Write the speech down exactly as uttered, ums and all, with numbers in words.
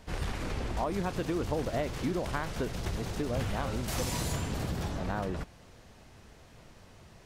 All you have to do is hold X. You don't have to. It's too late now. He's gonna, and now he's